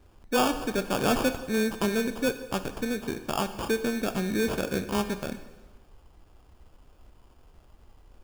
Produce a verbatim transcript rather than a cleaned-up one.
Thus, it is a latest use unlimited opportunity for accessing the unusual in Africa.